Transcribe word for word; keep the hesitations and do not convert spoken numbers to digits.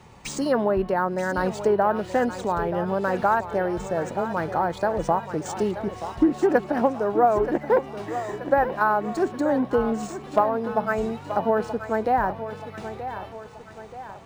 see him way down there, and I stayed on the fence line, and when I got there, he says, oh my gosh, that was awfully steep. You should have found the road. But um, just doing things, following behind a horse with my dad.